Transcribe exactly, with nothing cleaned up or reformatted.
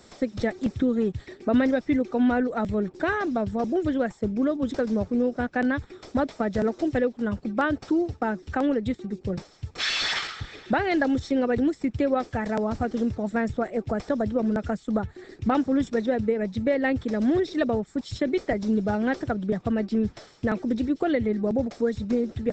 sekja Ituri bamani bapilo kamalu avolka bavwa bombo jwa sebulo boju ka makunyo kakana matu fajala kumpele kuna kubantu ba kangula jisu bikola bangenda mushinga bali musite wa Karawa fatu jum province wa Equateur bajiba munaka suba bampulushi bajiba be bajibe lanki na munshila ba fuchi shabita jini bangata kabibya kwa majini na kubijibikola leli babo kuweshi